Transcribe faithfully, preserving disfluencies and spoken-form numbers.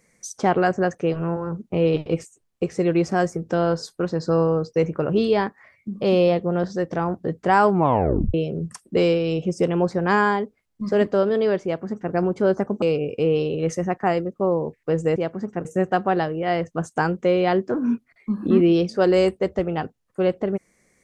charlas en las que uno eh, ex- exterioriza distintos procesos de psicología, eh, algunos de, trau- de trauma, eh, de gestión emocional. Sobre todo mi universidad pues se encarga mucho de esta, como que eh, el estrés académico pues decía pues en esta etapa de la vida es bastante alto y Ujú. de- suele determinar, suele terminar